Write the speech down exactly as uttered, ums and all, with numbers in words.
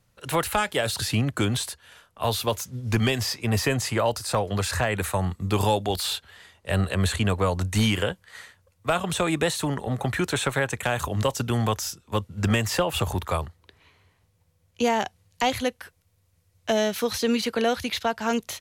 Het wordt vaak juist gezien, kunst, als wat de mens in essentie altijd zal onderscheiden van de robots en, en misschien ook wel de dieren. Waarom zou je best doen om computers zover te krijgen om dat te doen wat, wat de mens zelf zo goed kan? Ja, eigenlijk uh, volgens de muzikoloog die ik sprak hangt